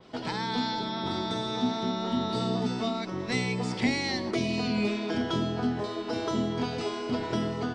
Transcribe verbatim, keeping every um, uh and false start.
How fucked things can be.